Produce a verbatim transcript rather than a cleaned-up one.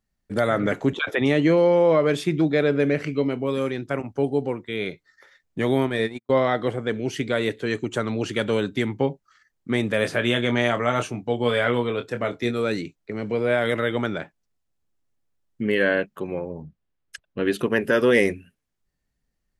¿Qué tal anda? Escucha, tenía yo, a ver si tú que eres de México me puedes orientar un poco, porque yo como me dedico a cosas de música y estoy escuchando música todo el tiempo, me interesaría que me hablaras un poco de algo que lo esté partiendo de allí. ¿Qué me puedes recomendar? Mira, como me habías comentado, en